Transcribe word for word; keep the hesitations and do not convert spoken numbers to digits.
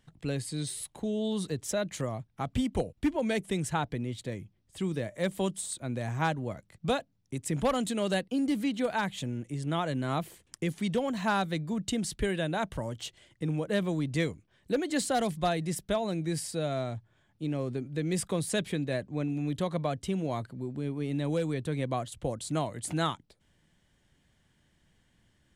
places, schools, et cetera are people. People make things happen each day through their efforts and their hard work. But it's important to know that individual action is not enough if we don't have a good team spirit and approach in whatever we do. Let me just start off by dispelling this, uh, you know, the, the misconception that when, when we talk about teamwork, we, we, we, in a way we're talking about sports. No, it's not.